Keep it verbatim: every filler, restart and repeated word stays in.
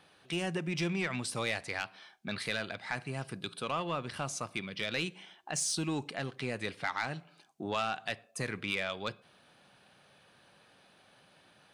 القيادة بجميع مستوياتها من خلال أبحاثها في الدكتوراه، وبخاصة في مجالي السلوك القيادي الفعال والتربية والتربية